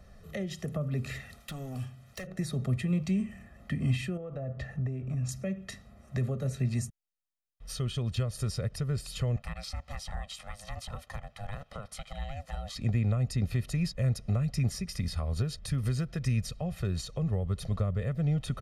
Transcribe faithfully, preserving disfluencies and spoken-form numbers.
urge the public to take this opportunity to ensure that they inspect the voters' register. Social justice activist Sean Karasap has urged residents of Karatura, particularly those in the nineteen fifties and nineteen sixties houses, to visit the deeds office on Robert Mugabe Avenue to